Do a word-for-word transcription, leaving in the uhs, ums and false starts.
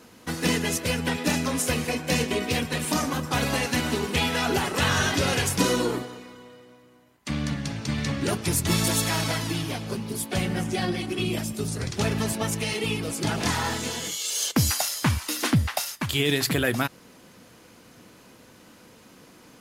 Te despierta, te aconseja y te divierte, forma parte de tu vida, la radio eres tú. Lo que escuchas cada día con tus penas y alegrías, tus recuerdos más queridos, la radio. ¿Quieres que la imagen